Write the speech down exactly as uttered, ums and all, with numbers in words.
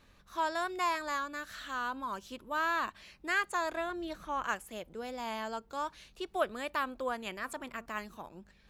คอเริ่มแดงแล้วนะคะหมอคิดว่าน่าจะเริ่มมีคออักเสบด้วยแล้วแล้วก็ที่ปวดเมื่อยตามตัวเนี่ยน่าจะเป็นอาการของ